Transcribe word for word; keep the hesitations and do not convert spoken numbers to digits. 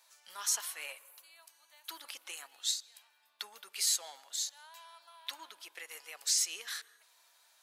nossa fé, tudo que temos, tudo que somos, tudo que pretendemos ser